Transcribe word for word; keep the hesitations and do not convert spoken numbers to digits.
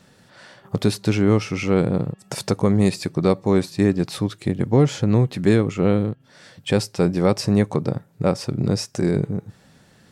Вот если ты живешь уже в таком месте, куда поезд едет сутки или больше, ну, тебе уже часто деваться некуда, да, особенно если ты